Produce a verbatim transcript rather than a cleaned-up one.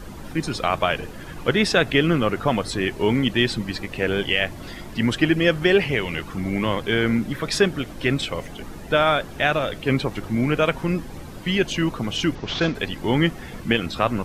fritidsarbejde. Og det er så gældende, når det kommer til unge i det, som vi skal kalde, ja, de måske lidt mere velhavende kommuner. Øhm, I for eksempel Gentofte, der er der, Gentofte Kommune, der er der kun fireogtyve komma syv procent af de unge mellem tretten